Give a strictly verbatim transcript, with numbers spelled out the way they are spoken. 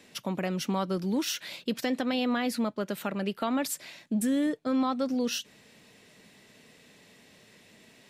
Compramos moda de luxo e, portanto, também é mais uma plataforma de e-commerce de moda de luxo.